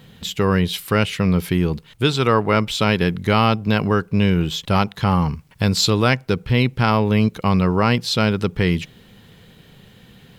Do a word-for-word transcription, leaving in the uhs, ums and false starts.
Stories fresh from the field. Visit our website at god network news dot com and select the PayPal link on the right side of the page.